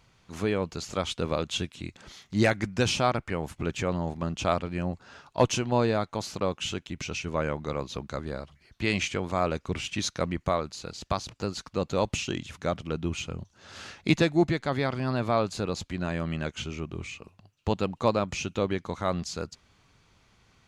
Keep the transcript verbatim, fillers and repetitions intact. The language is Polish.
wyjął te straszne walczyki, jak deszarpią wplecioną w męczarnię, oczy moje jak ostre okrzyki przeszywają gorącą kawiarnię. Pięścią walę, ściska mi palce, z pasm tęsknoty oprzyjdź w gardle duszę. I te głupie kawiarniane walce rozpinają mi na krzyżu duszę. Potem konam przy tobie, kochance,